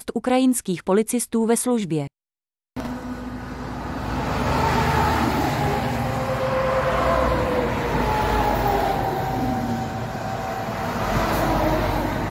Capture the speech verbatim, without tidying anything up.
ukrajinských policistů ve službě.